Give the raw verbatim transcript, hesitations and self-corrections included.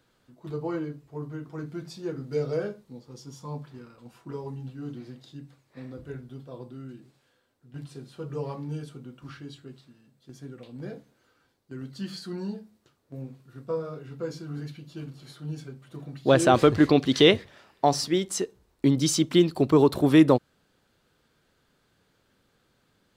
Du coup, d'abord, pour, le, pour les petits, il y a le béret. Bon, c'est assez simple, il y a un foulard au milieu, deux équipes, on appelle deux par deux. Et le but, c'est soit de le ramener, soit de toucher celui qui, qui essaye de le ramener. Il y a le tif Sunni. Bon, je ne vais, vais pas essayer de vous expliquer. Le tif Sunni, ça va être plutôt compliqué. Ouais, c'est un peu plus compliqué. Ensuite, une discipline qu'on peut retrouver dans